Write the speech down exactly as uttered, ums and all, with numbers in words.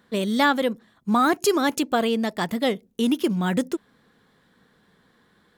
എല്ലാവരും മാറ്റി മാറ്റി പറയുന്ന കഥകൾ എനിക്ക് മടുത്തു.